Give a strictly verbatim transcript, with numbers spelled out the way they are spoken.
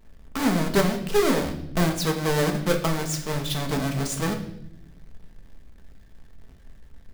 "I don't care," answered Lloyd, but eyes flashing dangerously.